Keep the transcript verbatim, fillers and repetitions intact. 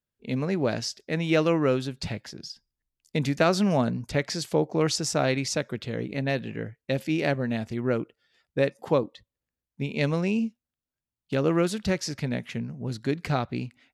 Emily West, and the Yellow Rose of Texas. In two thousand one, Texas Folklore Society secretary and editor F E Abernathy wrote that, quote, the Emily Yellow Rose of Texas connection was good copy